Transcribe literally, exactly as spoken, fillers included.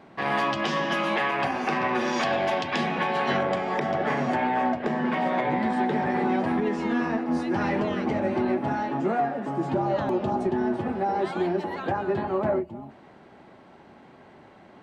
Niceness,